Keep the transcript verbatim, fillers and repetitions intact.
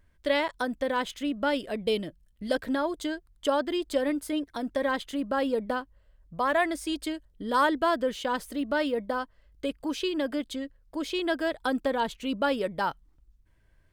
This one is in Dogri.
त्रै अंतर्राश्ट्री ब्हाई अड्डे न, लखनऊ च चौधरी चरण सिंह अंतर्राश्ट्री ब्हाई अड्डा, वाराणसी च लाल ब्हादर शास्त्री ब्हाई अड्डा ते कुशीनगर च कुशीनगर अंतर्राश्ट्री ब्हाई अड्डा।